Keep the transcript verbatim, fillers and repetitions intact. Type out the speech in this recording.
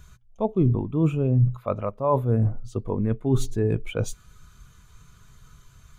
Pokój był duży, kwadratowy, zupełnie pusty, przez